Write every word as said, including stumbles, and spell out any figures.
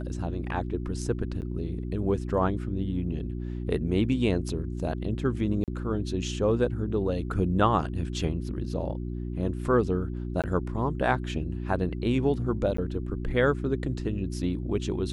as having acted precipitately in withdrawing from the Union, it may be answered that intervening occurrences show that her delay could not have changed the result, and further, that her prompt action had enabled her better to prepare for the contingency which it was